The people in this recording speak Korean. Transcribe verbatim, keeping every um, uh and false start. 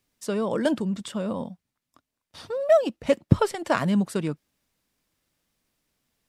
있어요. 얼른 돈 붙여요. 분명히 백 퍼센트 아내 목소리였